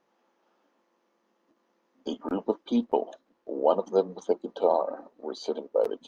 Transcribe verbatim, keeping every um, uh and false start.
A group of people, one of them with a guitar, were sitting by the